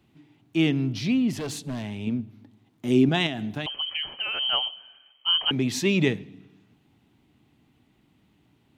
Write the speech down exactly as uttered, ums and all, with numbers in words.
In Jesus' name, amen. Thank you. Be seated.